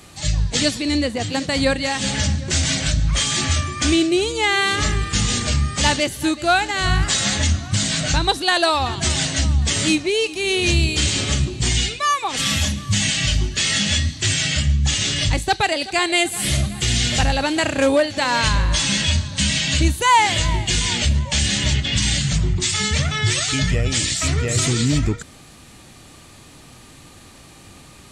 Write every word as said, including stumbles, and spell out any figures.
Ellos vienen desde Atlanta, Georgia. Mi niña, la besucona. Vamos, Lalo. Y Vicky. ¡Vamos! Ahí está para el Canes, para la banda Revuelta. Dice. D J, D J.